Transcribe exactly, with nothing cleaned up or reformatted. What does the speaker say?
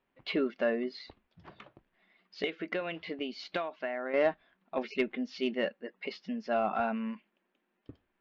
two of those. So if we go into the staff area, obviously we can see that the pistons are um,